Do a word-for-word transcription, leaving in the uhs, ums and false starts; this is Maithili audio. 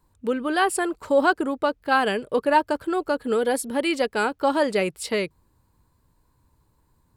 बुलबुला सन खोहक रूपक कारण ओकरा कखनो कखनो रसभरी जकाँ कहल जाइत छैक।